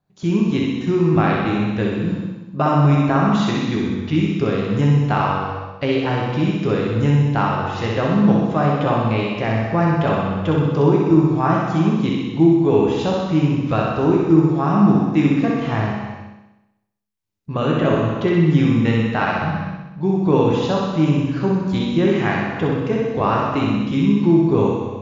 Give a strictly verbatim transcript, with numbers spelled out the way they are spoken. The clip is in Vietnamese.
Chiến dịch thương mại điện tử. Ba mươi tám Sử dụng trí tuệ nhân tạo. a i trí tuệ nhân tạo sẽ đóng một vai trò ngày càng quan trọng trong tối ưu hóa chiến dịch Google Shopping và tối ưu hóa mục tiêu khách hàng. Mở rộng trên nhiều nền tảng, Google Shopping không chỉ giới hạn trong kết quả tìm kiếm Google